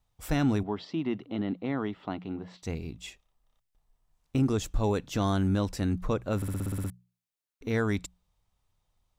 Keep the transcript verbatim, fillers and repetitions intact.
family were seated in an eyrie flanking the stage. English poet John Milton put a eyrie